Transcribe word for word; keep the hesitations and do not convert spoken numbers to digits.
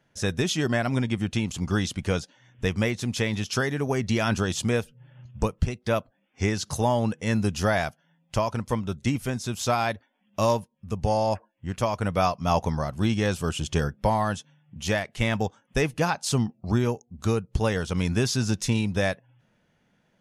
Said this year, man, I'm going to give your team some grease because they've made some changes, traded away DeAndre Smith, but picked up his clone in the draft. Talking from the defensive side of the ball, you're talking about Malcolm Rodriguez versus Derek Barnes, Jack Campbell. They've got some real good players. I mean, this is a team that